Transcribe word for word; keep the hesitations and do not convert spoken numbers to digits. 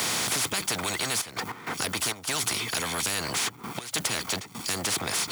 Suspected when innocent, I became guilty out of revenge, was detected and dismissed.